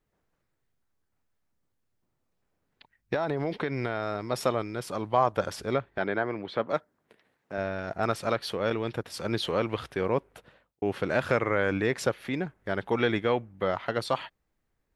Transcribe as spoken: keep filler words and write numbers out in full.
يعني ممكن آه، مثلا نسأل بعض أسئلة، يعني نعمل مسابقة. آه، أنا أسألك سؤال وأنت تسألني سؤال باختيارات، وفي الآخر آه، اللي يكسب فينا، يعني كل اللي يجاوب حاجة صح